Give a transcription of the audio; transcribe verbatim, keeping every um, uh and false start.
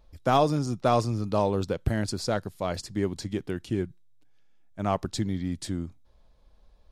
thousands and thousands of dollars that parents have sacrificed to be able to get their kid an opportunity to